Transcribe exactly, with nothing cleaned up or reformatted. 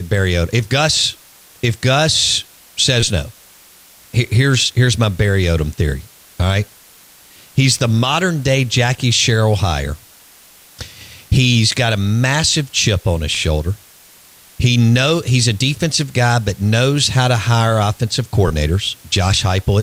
Barry Odom. If Gus, if Gus says no, here's here's my Barry Odom theory. All right, he's the modern day Jackie Sherrill hire. He's got a massive chip on his shoulder. He know he's a defensive guy, but knows how to hire offensive coordinators. Josh Heupel